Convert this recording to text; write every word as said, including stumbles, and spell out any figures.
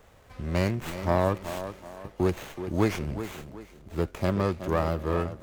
Men's Hearts with Vision, the Camel Driver